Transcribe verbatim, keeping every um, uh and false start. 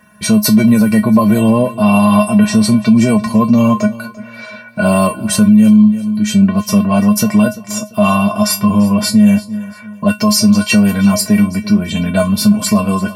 co by mě tak jako bavilo a, a došel jsem k tomu, že je obchod, no tak uh, už jsem v něm, tuším, dvacet dva dvacet let a, a z toho vlastně letos jsem začal jedenáctý rok bytu, takže nedávno jsem oslavil tak